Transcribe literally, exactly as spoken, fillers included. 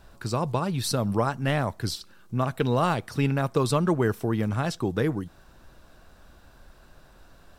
because I'll buy you some right now, because I'm not going to lie, cleaning out those underwear for you in high school, they were